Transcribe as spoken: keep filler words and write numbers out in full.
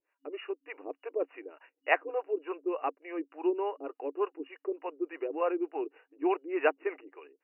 আমি সত্যি ভাবতে পারছি না এখনো পর্যন্ত আপনি ওই পুরনো আর কঠোর প্রশিক্ষণ পদ্ধতি ব্যবহারের উপর জোর দিয়ে যাচ্ছেন কি করে।